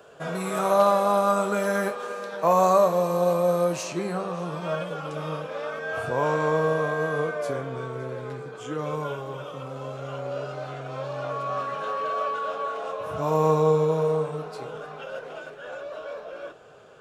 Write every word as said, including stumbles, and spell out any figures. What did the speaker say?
Niale Ashiana Fatime